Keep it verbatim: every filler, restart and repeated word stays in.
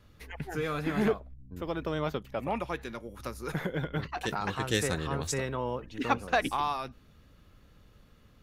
通用しましょう。そこで止めましょう、ピカさん。なんで入ってんだ、ここふたつ。計算に入れました。反省の自動票です。ああ。